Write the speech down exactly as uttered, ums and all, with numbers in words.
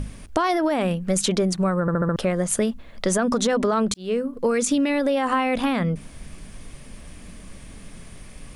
By the way, Mister Dinsmore carelessly, does Uncle Joe belong to you, or is he merely a hired hand?